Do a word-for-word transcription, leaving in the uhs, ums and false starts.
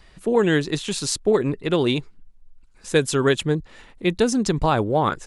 Foreigners, it's just a sport in Italy, said Sir Richmond. It doesn't imply want.